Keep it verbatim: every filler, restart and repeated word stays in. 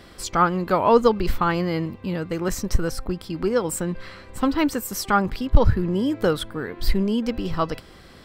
strong and go, oh, they'll be fine, and you know, they listen to the squeaky wheels. And sometimes it's the strong people who need those groups, who need to be held accountable.